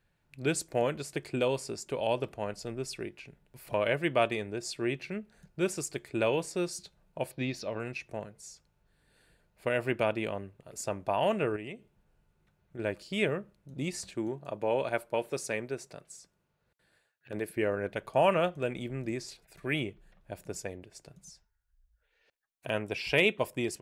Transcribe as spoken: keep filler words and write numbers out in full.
This point is the closest to all the points in this region. For everybody in this region, this is the closest of these orange points. For everybody on some boundary, like here, these two are bo- have both the same distance. And if we are at a corner, then even these three have the same distance. And the shape of these